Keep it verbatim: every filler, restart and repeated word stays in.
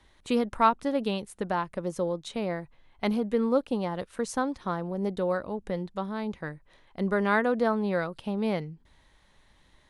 She had propped it against the back of his old chair, and had been looking at it for some time when the door opened behind her, and Bernardo del Nero came in.